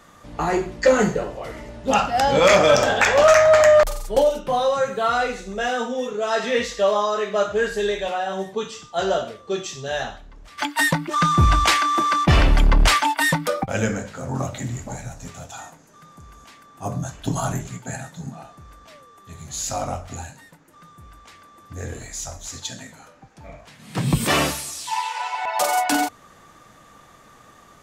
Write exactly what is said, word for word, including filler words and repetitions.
I can't avoid you. Full power guys, मैं हूँ राजेश कला और एक बार फिर से लेकर आया हूँ कुछ अलग, कुछ नया। पहले मैं करुणा के लिए पहरा देता था, अब मैं तुम्हारे लिए पहरा दूंगा, लेकिन सारा प्लान मेरे हिसाब से चलेगा।